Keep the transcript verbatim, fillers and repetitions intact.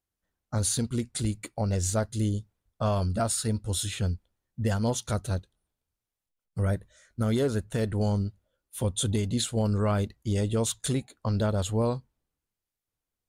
and simply click on exactly um, that same position. They are not scattered. All right. Now here's the third one for today. This one right here. Just click on that as well.